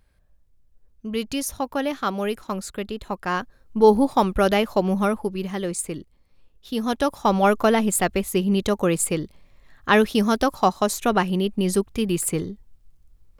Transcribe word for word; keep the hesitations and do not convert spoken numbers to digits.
ব্ৰিটিছসকলে সামৰিক সংস্কৃতি থকা বহু সম্প্ৰদায়সমূহৰ সুবিধা লৈছিল, সিহঁতক সমৰ কলা হিচাপে চিহ্নিত কৰিছিল আৰু সিহঁতক সশস্ত্ৰ বাহিনীত নিযুক্তি দিছিল।